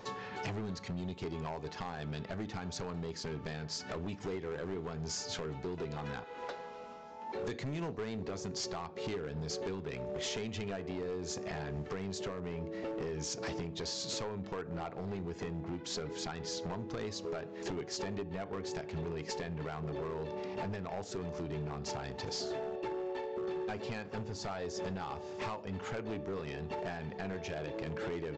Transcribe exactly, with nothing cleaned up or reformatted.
Everyone's communicating all the time, and every time someone makes an advance, a week later, everyone's sort of building on that. The communal brain doesn't stop here in this building. Exchanging ideas and brainstorming is, I think, just so important, not only within groups of scientists in one place, but through extended networks that can really extend around the world, and then also including non-scientists. I can't emphasize enough how incredibly brilliant and energetic and creative